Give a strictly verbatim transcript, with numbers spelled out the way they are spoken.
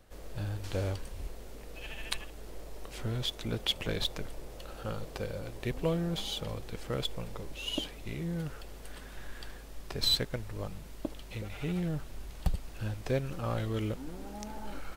And uh, first let's place the, uh, the deployers. So the first one goes here, the second one in here, and then I will